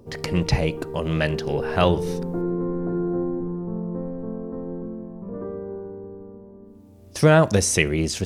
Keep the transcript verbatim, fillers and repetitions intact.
can take on mental health. Throughout this series,